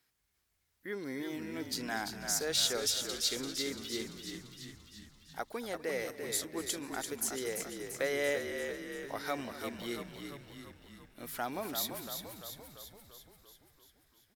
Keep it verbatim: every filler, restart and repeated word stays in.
Wimuwin no gyina Seychelles kyemde bie. Akonya de subotum afetiye beye ohamu ebie. Mframam su.